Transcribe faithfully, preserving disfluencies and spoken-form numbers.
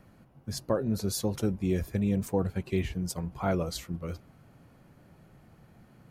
The Spartans assaulted the Athenian fortifications on Pylos from both.